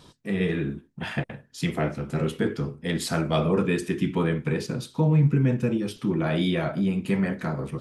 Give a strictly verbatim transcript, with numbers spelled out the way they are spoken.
El, sin falta de respeto, el salvador de este tipo de empresas, ¿cómo implementarías tú la I A y en qué mercados?